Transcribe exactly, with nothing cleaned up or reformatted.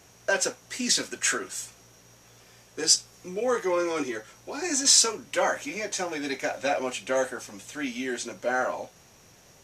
That's a piece of the truth. There's more going on here. Why is this so dark? You can't tell me that it got that much darker from three years in a barrel.